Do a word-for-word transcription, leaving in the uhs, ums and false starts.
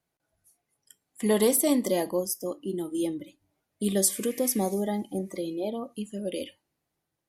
Florece entre agosto y noviembre, y los frutos maduran entre enero y febrero.